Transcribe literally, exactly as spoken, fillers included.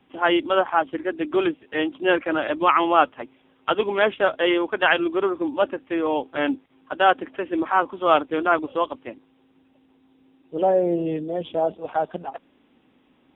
tahay madaxa shirkadda Golis engineer-kana Abwaan waa tahay adigu meesha ay ka dhacay lugarurku ma tagtay oo hadaa tagtay maxaa ku soo artay inaa ku soo qabteen wallahi meeshaas waxa ka dhacay